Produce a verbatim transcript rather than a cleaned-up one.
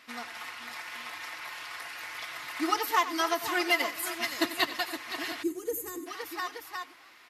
You would have had another three minutes. You would have had, would have had, would have had